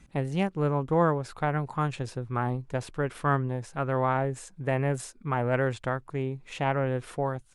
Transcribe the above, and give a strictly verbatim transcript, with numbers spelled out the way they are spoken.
As yet little Dora was quite unconscious of my desperate firmness otherwise than as my letters darkly shadowed it forth.